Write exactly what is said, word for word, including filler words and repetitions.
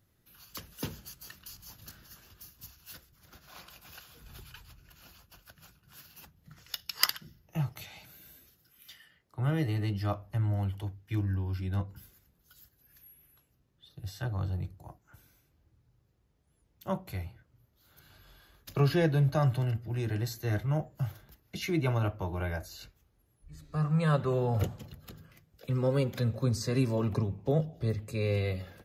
Ok, come vedete già è molto più lucido. Stessa cosa di qua. Ok, procedo intanto nel pulire l'esterno e ci vediamo tra poco, ragazzi. Risparmiato il momento in cui inserivo il gruppo perché